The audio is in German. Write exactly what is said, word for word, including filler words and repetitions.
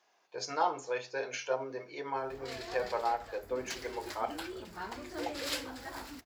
Dessen Namensrechte entstammen dem ehemaligen Militärverlag der Deutschen Demokratischen Republik.